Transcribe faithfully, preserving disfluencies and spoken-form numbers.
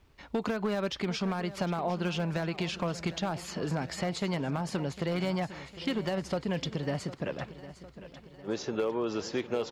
U kragujevačkim Šumaricama održan veliki školski čas, znak sećanja na masovna streljanja hiljadu devetsto četrdeset prve. Mislim da je obaveza svih nas